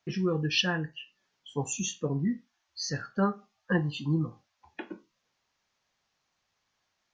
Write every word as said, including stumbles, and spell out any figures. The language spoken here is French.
Les joueurs de Schalke sont suspendus, certains indéfiniment.